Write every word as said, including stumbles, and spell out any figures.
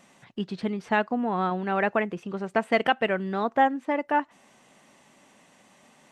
Y Chichén Itzá como a una hora cuarenta y cinco, o sea, está cerca, pero no tan cerca.